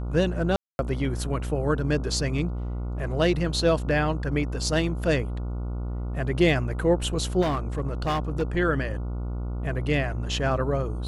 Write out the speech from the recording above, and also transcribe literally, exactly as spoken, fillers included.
Then another of the youths went forward amid the singing, and laid himself down to meet the same fate. And again the corpse was flung from the top of the pyramid, and again the shout arose.